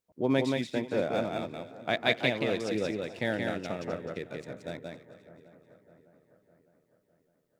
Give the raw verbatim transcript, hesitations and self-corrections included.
What makes you think that? I don't I don't know. I I can't really see, like, Karen not trying to replicate that type of thing.